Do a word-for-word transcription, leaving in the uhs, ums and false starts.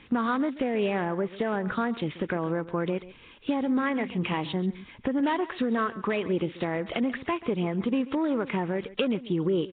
Mohamed Ferreira was still unconscious, the girl reported. He had a minor concussion, but the medics were not greatly disturbed and expected him to be fully recovered in a few weeks.